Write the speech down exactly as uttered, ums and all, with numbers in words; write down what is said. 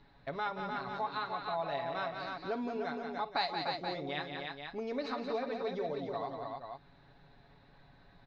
แต่มากมึงหาข้ออ้างมาตอแหลมากแล้วมึงอ่ะมาแปะอยู่กับกูอย่างเงี้ยมึงยังไม่ทำตัวให้เป็นประโยชน์อีกเหรอ